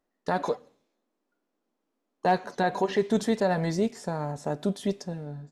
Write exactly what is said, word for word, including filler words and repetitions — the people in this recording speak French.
T'as accro- t'as- t'as accroché tout de suite à la musique, ça, ça a tout de suite. euh,